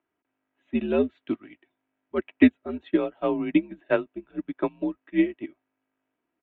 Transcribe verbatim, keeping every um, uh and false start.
She loves to read, but is unsure how reading is helping her become more creative.